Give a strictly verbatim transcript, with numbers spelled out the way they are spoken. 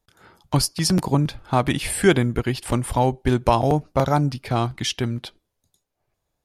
Aus diesem Grund habe ich für den Bericht von Frau Bilbao Barandica gestimmt.